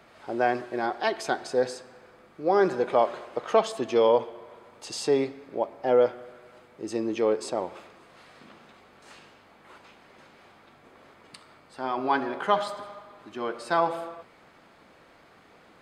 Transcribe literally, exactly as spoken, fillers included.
And then in our x-axis, wind the clock across the jaw to see what error is in the jaw itself. So I'm winding across the jaw itself.